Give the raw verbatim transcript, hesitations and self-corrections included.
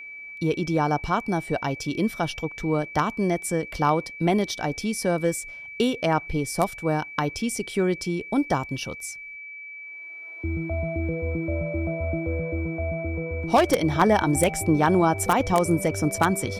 Ihr idealer Partner für I T-Infrastruktur, Datennetze, Cloud, Managed I T-Service, E R P-Software, I T-Security und Datenschutz. Heute in Halle am sechsten Januar zweitausendsechsundzwanzig.